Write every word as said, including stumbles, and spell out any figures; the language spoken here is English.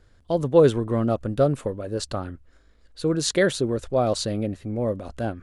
All the boys were grown up and done for by this time, so it is scarcely worthwhile saying anything more about them.